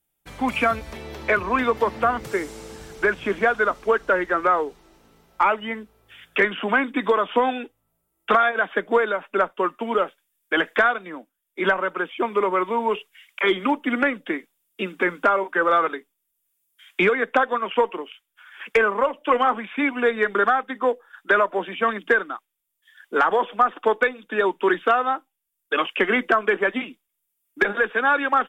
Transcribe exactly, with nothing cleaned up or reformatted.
Escuchan el ruido constante del cierre de las puertas y candados. Alguien que en su mente y corazón trae las secuelas de las torturas, del escarnio y la represión de los verdugos que inútilmente intentaron quebrarle. Y hoy está con nosotros el rostro más visible y emblemático de la oposición interna, la voz más potente y autorizada de los que gritan desde allí, desde el escenario más